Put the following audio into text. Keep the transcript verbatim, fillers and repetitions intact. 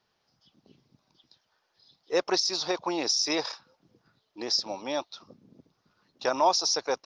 É preciso reconhecer, nesse momento, que a nossa secretária